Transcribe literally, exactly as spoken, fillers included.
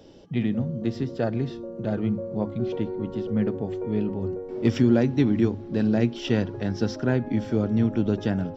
Did you know this is Charles Darwin walking stick which is made up of whale bone? If you like the video, then like, share and subscribe if you are new to the channel.